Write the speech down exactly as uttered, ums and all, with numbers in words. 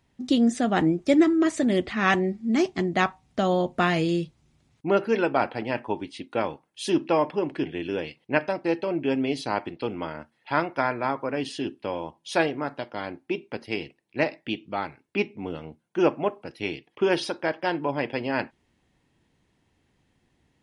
คิงสวรรค์จะนำมาเสนอทานในอันดับต่อไปเมื่อขึ้นระบาดพยาธิโควิด สิบเก้า สืบต่อเพิ่มขึ้นเรื่อยๆนับตั้งแต่ต้นเดือนเมษายนเป็นต้นมาทางการลาวก็ได้สืบต่อใช้มาตรการปิดประเทศและปิดบ้านปิดเมืองเกือบหมดประเทศเพื่อสกัดกั้นบ่ให้พยาธิ